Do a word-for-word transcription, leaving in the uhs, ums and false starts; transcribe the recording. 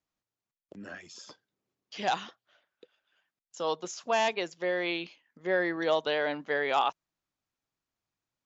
Nice. Yeah. So the swag is very, very real there and very awesome.